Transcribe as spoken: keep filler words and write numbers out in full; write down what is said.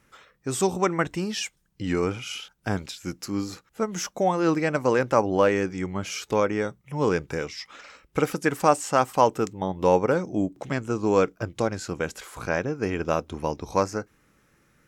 Eu sou o Ruben Martins e hoje, antes de tudo, vamos com a Liliana Valente à boleia de uma história no Alentejo. Para fazer face à falta de mão de obra, o comendador António Silvestre Ferreira, da herdade do Val do Rosa,